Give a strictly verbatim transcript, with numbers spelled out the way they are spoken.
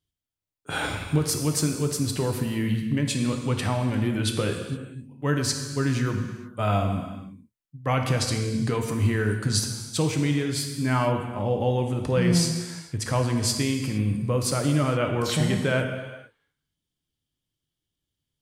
What's what's in what's in store for you? You mentioned what, what how long I do this, but where does where does your um, broadcasting go from here? Because social media is now all, all over the place. Mm-hmm. It's causing a stink, and both sides. You know how that works. Sure. We get that.